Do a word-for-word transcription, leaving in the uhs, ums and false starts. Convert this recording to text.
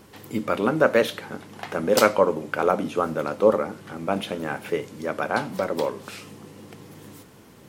I parlant de pesca, també recordo que l'avi Joan de la Torre em va ensenyar a fer i a parar barbols.